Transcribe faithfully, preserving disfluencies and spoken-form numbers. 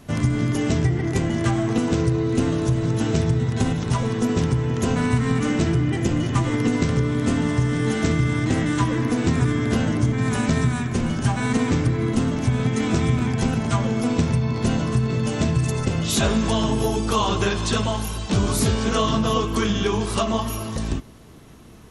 شمعة وقعد الجمع دوست رانا كله خمع